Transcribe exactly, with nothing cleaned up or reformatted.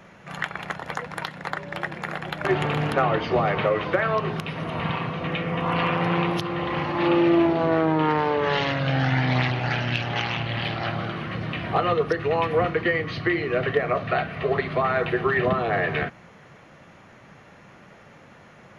Power slide goes down. Another big long run to gain speed, and again up that forty-five degree line.